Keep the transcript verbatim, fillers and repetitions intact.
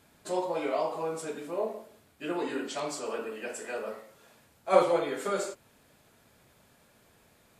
Talk about your alcohol intake before. You know what you and Chance are like when you get together. I was one of your first.